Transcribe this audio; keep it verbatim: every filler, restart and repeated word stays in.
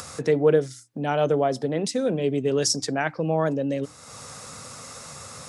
that they would have not otherwise been into, and maybe they listened to Macklemore and then they